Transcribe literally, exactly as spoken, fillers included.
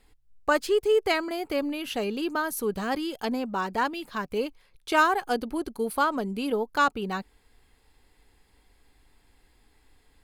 પછીથી તેમણે તેમની શૈલીમાં સુધારી અને બાદામી ખાતે ચાર અદભુત ગુફા મંદિરો કાપી નાખ્યા.